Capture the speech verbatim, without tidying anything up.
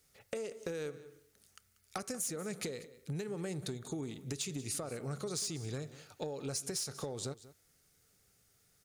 E eh, attenzione che nel momento in cui decidi di fare una cosa simile o la stessa cosa,